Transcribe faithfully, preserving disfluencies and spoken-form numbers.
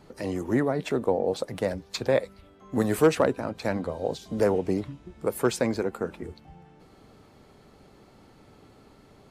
and you rewrite your goals again today. When you first write down ten goals, they will be the first things that occur to you.